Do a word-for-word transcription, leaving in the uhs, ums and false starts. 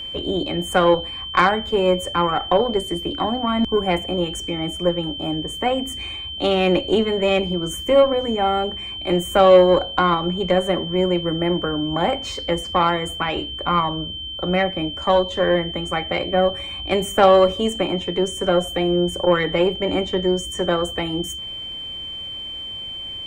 to eat. And so our kids, our oldest is the only one who has any experience living in the States. And even then, he was still really young. And so um, he doesn't really remember much as far as like um, American culture and things like that go. And so he's been introduced to those things, or they've been introduced to those things.